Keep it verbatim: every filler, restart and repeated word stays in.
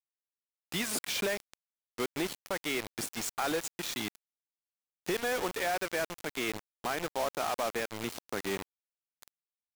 Dieses Geschlecht wird nicht vergehen, bis dies alles geschieht. Himmel und Erde werden vergehen, meine Worte aber werden nicht vergehen.